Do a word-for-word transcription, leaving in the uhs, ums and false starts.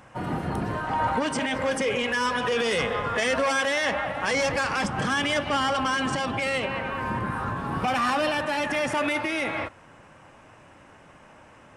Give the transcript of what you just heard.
कुछ न कुछ इनाम देवे तै दुआरे एक स्थानीय पहलवान सबके बढ़ावे ला चाहे समिति।